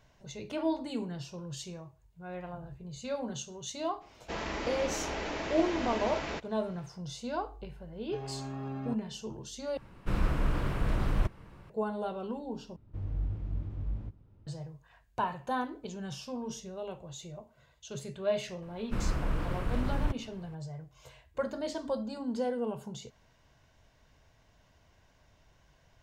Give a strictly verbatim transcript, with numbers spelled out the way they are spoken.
O sigui, què vol dir una solució? Anem a veure la definició. Una solució és un valor donat d'una funció, f de x, una solució. Quan l'avaluo sobre zero. Per tant, és una solució de l'equació. Substitueixo la x per el valor que em donen i això em dona zero. Però també se'n pot dir un zero de la funció.